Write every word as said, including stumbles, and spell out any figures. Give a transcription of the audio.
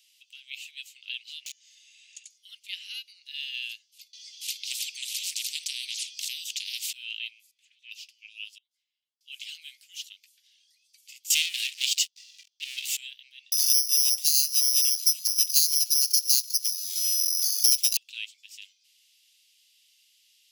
wie viel wir von allem haben. Und wir haben, äh, gefunden, was die Partei gebraucht hat für einen Führerstuhl oder so. Und die haben wir im Kühlschrank. Die zählen halt nicht äh, für Inventar, wenn wir den Code mit abgleichen ein bisschen.